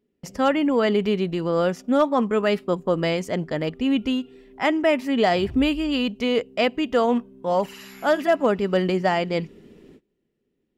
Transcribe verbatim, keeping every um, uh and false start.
Third, in O L E D delivers no compromised performance and connectivity and battery life, making it epitome of ultra portable design and